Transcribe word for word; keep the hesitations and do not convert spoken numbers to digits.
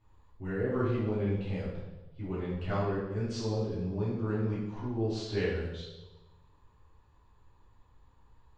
Wherever he went in camp, he would encounter insolent and lingeringly cruel stares.